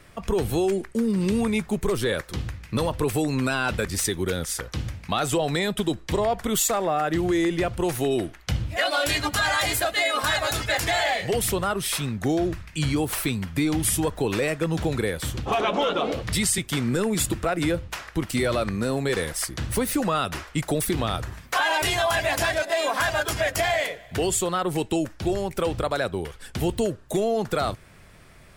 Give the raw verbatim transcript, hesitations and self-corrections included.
Aprovou um único projeto. Não aprovou nada de segurança. Mas o aumento do próprio salário ele aprovou. Eu não ligo para isso, eu tenho raiva do P T! Bolsonaro xingou e ofendeu sua colega no Congresso. Vagabunda! Disse que não estupraria porque ela não merece. Foi filmado e confirmado. Para mim não é verdade, eu tenho raiva do P T! Bolsonaro votou contra o trabalhador. Votou contra...